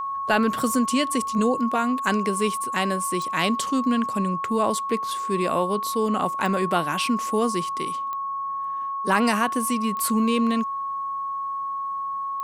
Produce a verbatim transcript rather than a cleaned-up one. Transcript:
Damit präsentiert sich die Notenbank angesichts eines sich eintrübenden Konjunkturausblicks für die Eurozone auf einmal überraschend vorsichtig. Lange hatte sie die zunehmenden